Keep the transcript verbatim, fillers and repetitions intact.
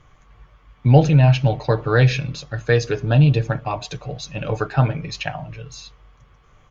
Multinational corporations are faced with many different obstacles in overcoming these challenges.